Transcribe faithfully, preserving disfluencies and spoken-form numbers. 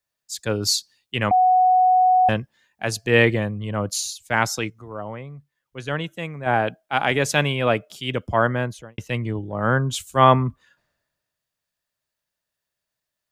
because, you know, and as big and, you know, it's fastly growing. Was there anything that, I guess, any like key departments or anything you learned from